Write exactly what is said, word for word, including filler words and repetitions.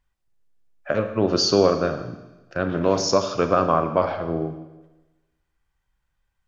حلو في الصور ده. فاهم ان هو الصخر بقى مع البحر و...